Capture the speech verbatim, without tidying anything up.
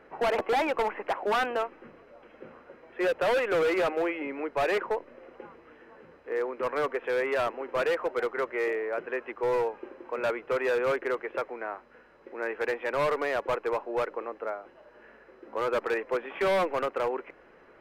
jugar este año? ¿Cómo se está jugando? Sí, hasta hoy lo veía muy muy parejo, eh, un torneo que se veía muy parejo, pero creo que Atlético con la victoria de hoy creo que saca una, una diferencia enorme, aparte va a jugar con otra, con otra predisposición, con otra urgencia.